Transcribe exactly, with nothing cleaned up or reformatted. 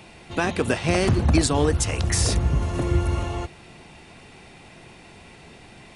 Back of the head is all it takes.